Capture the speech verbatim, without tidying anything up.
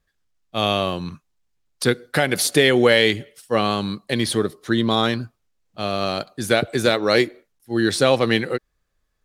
um, to kind of stay away from any sort of pre-mine. Uh, is that is that right for yourself? I mean,